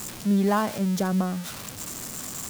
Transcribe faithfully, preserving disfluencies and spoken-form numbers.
Mila and Jamar.